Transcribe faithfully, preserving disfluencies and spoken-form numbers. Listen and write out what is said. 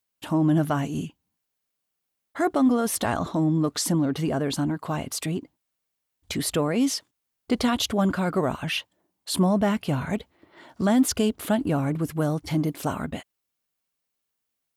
home in Hawaii. Her bungalow-style home looked similar to the others on her quiet street. Two stories, detached one-car garage, small backyard, landscaped front yard with well-tended flower bed.